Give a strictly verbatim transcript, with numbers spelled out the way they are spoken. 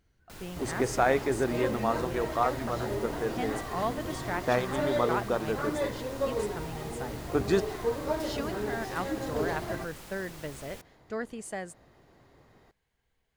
उसके साए के ज़रिए नमाज़ों के औकात भी मालूम करते थे, टाइमिंग भी मालूम कर लेते थे। तो जिस Shooing her out the door after her third visit, Dorothy says